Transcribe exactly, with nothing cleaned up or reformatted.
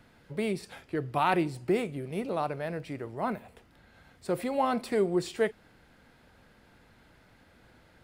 Obese, your body's big, you need a lot of energy to run it. So if you want to restrict